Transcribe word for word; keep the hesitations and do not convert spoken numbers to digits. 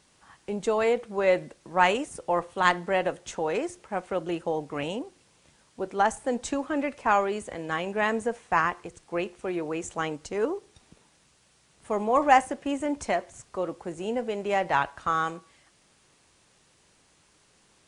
Enjoy it with rice or flatbread of choice, preferably whole grain. With less than two hundred calories and nine grams of fat, it's great for your waistline too. For more recipes and tips, go to cuisine of india dot com.